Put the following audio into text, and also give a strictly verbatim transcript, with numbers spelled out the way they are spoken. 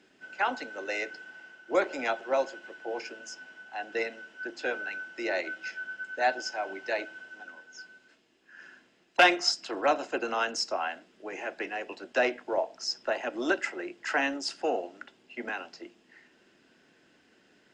counting the lead, working out the relative proportions, and then determining the age. That is how we date minerals. Thanks to Rutherford and Einstein, we have been able to date rocks. They have literally transformed humanity.